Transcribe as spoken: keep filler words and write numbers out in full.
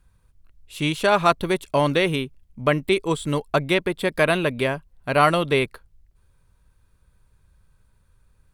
ਸ਼ੀਸ਼ਾ ਹੱਥ ਵਿੱਚ ਆਉਂਦੇ ਹੀ ਬੰਟੀ ਉਸ ਨੂੰ ਅੱਗੇ-ਪਿੱਛੇ ਕਰਨ ਲੱਗਿਆ, ਰਾਣੋ ਦੇਖ!.